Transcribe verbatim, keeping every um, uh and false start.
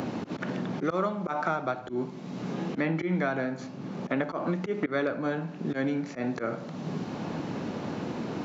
Lorong Bakar Batu, Mandarin Gardens, and the Cognitive Development Learning Centre.